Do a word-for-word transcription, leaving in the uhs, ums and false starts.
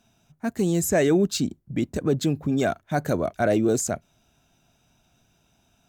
Hakan ya sa ya wuce bai taɓa jin kunya haka ba a rayuwarsa.